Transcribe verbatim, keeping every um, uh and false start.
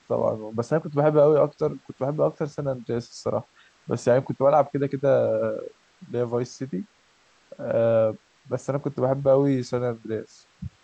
طبعا، بس انا كنت بحب قوي اكتر، كنت بحب اكتر سان اندرياس الصراحه. بس يعني كنت بلعب كده كده اللي هي فايس سيتي. آه بس انا كنت بحب قوي سان اندرياس.